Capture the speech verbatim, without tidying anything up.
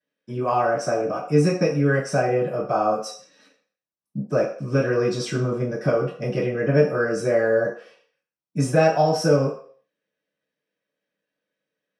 you are excited about? Is it that you're excited about like literally just removing the code and getting rid of it? Or is there, is that also